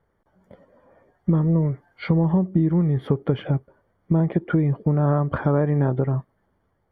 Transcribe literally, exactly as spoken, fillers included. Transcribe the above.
ممنون. شماها بیرونین صبح تا شب، من که توی این خونه‌ام خبری ندارم.